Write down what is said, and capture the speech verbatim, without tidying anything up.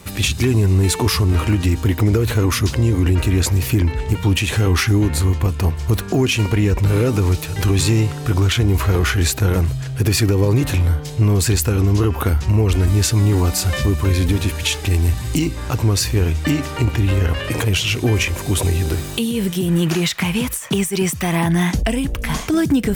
впечатление на искушенных людей, порекомендовать хорошую книгу или интересный фильм и получить хорошие отзывы потом. Вот очень приятно радовать друзей приглашением в хороший ресторан. Это всегда волнительно, но с рестораном «Рыбка» можно не сомневаться. Вы произведете впечатление и атмосферой, и интерьером, и, конечно же, очень вкусной едой. Евгений Гришковец из ресторана «Рыбка». Плотников